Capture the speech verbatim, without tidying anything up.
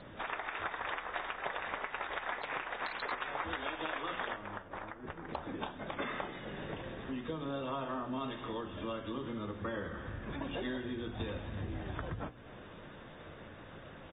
When you come to that high harmonic chord, it's like looking at a bear. It scares you to death.